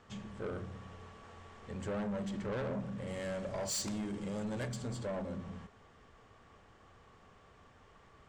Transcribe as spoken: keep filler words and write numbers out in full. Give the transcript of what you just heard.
for enjoying my tutorial, and I'll see you in the next installment.